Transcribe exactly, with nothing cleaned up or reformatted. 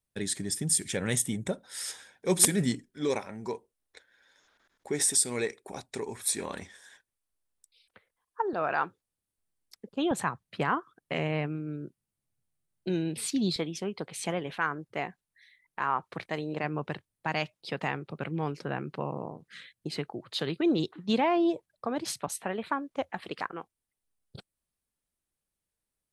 a rischio di estinzione, cioè non è estinta, e opzione D, l'orango. Queste sono le quattro opzioni. Allora, che io sappia, ehm, mh, si dice di solito che sia l'elefante a portare in grembo per parecchio tempo, per molto tempo, i suoi cuccioli. Quindi direi come risposta l'elefante africano.